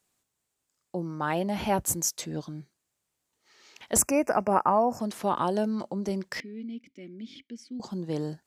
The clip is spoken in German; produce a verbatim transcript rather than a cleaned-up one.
um meine Herzenstüren. Es geht aber auch und vor allem um den König, der mich besuchen will.